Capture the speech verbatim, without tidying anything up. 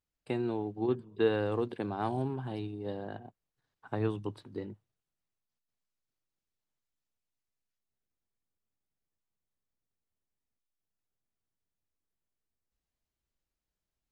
كان وجود آه، رودري معاهم هي هيظبط الدنيا.